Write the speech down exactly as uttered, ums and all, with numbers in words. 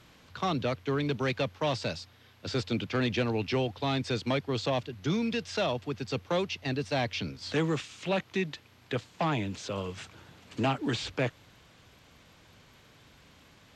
conduct during the breakup process. Assistant Attorney General Joel Klein says Microsoft doomed itself with its approach and its actions. They reflected defiance of, not respect